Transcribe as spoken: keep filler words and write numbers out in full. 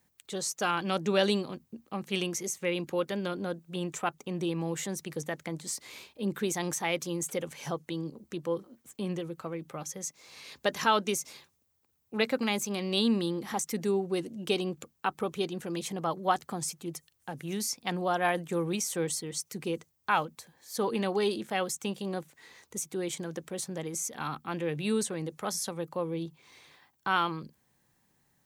just uh, not dwelling on, on feelings is very important, not, not being trapped in the emotions, because that can just increase anxiety instead of helping people in the recovery process. But how this recognizing and naming has to do with getting appropriate information about what constitutes abuse and what are your resources to get out. So in a way, if I was thinking of the situation of the person that is uh, under abuse or in the process of recovery, um,